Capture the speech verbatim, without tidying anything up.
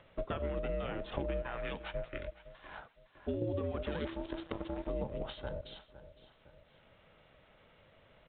Grabbing one of the nodes, holding down the octave. All the modulators just start to make a lot more sense.